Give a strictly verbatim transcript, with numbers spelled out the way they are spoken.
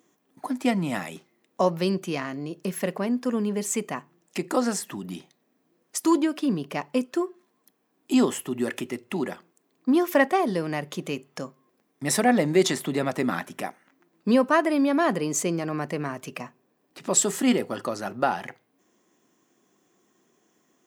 Quanti anni hai? Ho venti anni e frequento l'università. Che cosa studi? Studio chimica. E tu? Io studio architettura. Mio fratello è un architetto. Mia sorella invece studia matematica. Mio padre e mia madre insegnano matematica. Ti posso offrire qualcosa al bar?